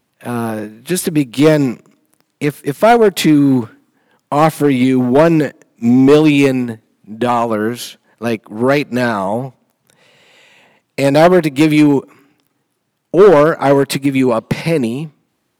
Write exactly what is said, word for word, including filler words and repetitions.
uh, just to begin, if if I were to offer you one million dollars, like right now, and I were to give you, or I were to give you a penny,